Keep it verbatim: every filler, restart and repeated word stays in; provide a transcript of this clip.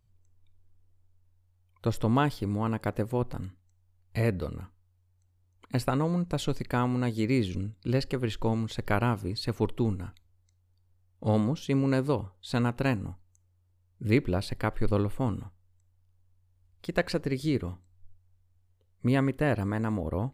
Το στομάχι μου ανακατευόταν, έντονα. Αισθανόμουν τα σωθικά μου να γυρίζουν, λες και βρισκόμουν σε καράβι, σε φουρτούνα. Όμως ήμουν εδώ, σε ένα τρένο, δίπλα σε κάποιο δολοφόνο. Κοίταξα τριγύρω. Μία μητέρα με ένα μωρό